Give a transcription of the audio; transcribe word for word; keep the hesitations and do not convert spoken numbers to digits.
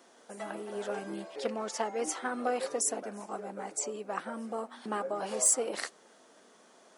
های ایرانی که مرتبط هم با اقتصاد مقاومتی و هم با مباحث اقتصادی